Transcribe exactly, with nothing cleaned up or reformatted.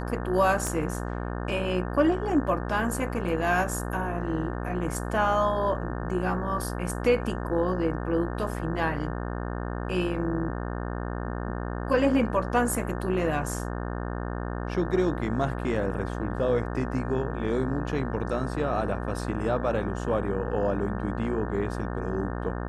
que tú haces, eh, ¿cuál es la importancia que le das al, al estado, digamos, estético del producto final? Em, ¿Cuál es la importancia que tú le das? Yo creo que más que al resultado estético, le doy mucha importancia a la facilidad para el usuario o a lo intuitivo que es el producto.